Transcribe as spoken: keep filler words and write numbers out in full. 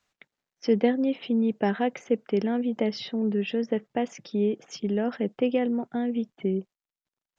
Ce dernier finit par accepter l'invitation de Joseph Pasquier si Laure est également invitée.